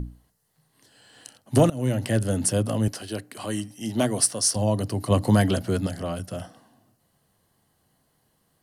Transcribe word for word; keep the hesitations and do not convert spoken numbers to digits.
Van-e olyan kedvenced, amit hogyha, ha így, így megosztasz a hallgatókkal, akkor meglepődnek rajta?